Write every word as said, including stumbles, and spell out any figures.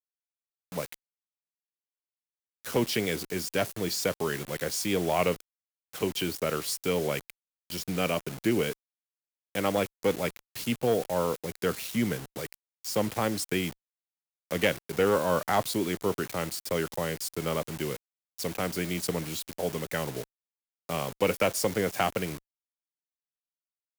like coaching is, is definitely separated. Like I see a lot of coaches that are still like just nut up and do it. And I'm like, but like people are like, they're human. Like sometimes they, again, there are absolutely appropriate times to tell your clients to nut up and do it. Sometimes they need someone to just hold them accountable. Uh, but if that's something that's happening